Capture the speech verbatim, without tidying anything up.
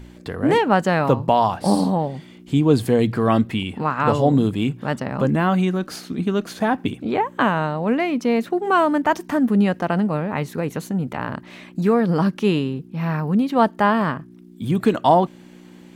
Right? 네, 맞아요. The boss. 오. He was very grumpy wow. the whole movie. 맞아요. But now he looks he looks happy. Yeah. 원래 이제 속마음은 따뜻한 분이었다라는 걸 알 수가 있었습니다. You're lucky. 야, 운이 좋았다. You can all